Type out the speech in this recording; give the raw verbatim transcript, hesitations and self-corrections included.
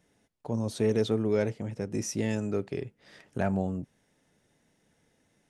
conocer esos lugares que me estás diciendo, que la montaña